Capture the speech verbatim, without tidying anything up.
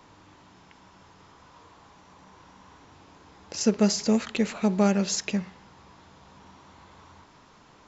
забастовки в хабаровске